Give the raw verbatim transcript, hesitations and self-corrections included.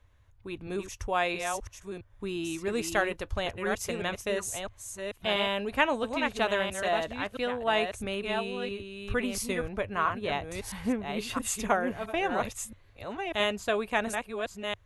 We'd moved twice. We really started to plant roots in Memphis. And we kind of looked at each other and said, I feel like maybe pretty soon, but not yet, we should start a family. And so we kind of